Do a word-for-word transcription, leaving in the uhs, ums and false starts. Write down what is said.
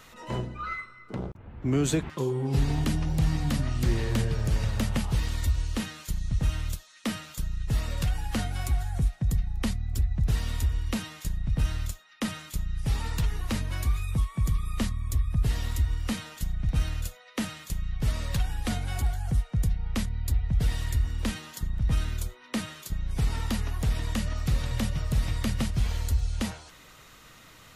Music. Oh yeah.